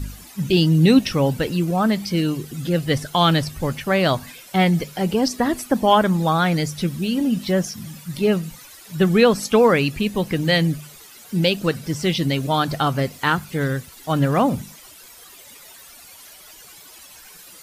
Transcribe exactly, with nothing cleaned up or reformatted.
being neutral, but you wanted to give this honest portrayal. And I guess that's the bottom line, is to really just give the real story. People can then make what decision they want of it after on their own.